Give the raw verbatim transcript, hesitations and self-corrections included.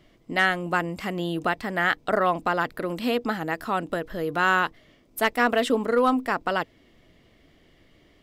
นางบรรทนีวัฒนะรองปลัดกรุงเทพมหานครเปิดเผยว่าจากการประชุมร่วมกับปลัด